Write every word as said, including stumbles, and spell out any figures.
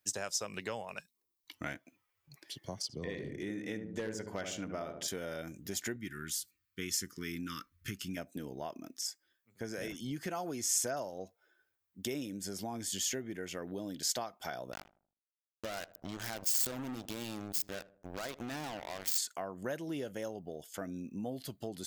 to have something to go on it. Right. It's a possibility. It, it, it, there's a question about uh, distributors basically not picking up new allotments, because yeah. uh, you can always sell games as long as distributors are willing to stockpile them. But you have so many games that right now are are readily available from multiple